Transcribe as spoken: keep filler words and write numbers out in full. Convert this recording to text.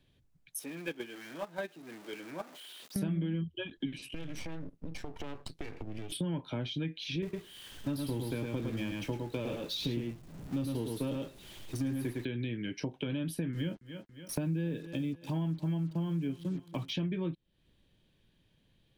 Senin de bölümün var, herkesin bir bölümü var. Sen bölümde üstüne düşen çok rahatlıkla yapabiliyorsun ama karşındaki kişi nasıl, nasıl olsa yaparım yani, yani çok da şey nasıl olsa hizmet sektöründeyim diyor. Çok da önemsemiyor. Sen de hani tamam tamam tamam diyorsun. Akşam bir vakit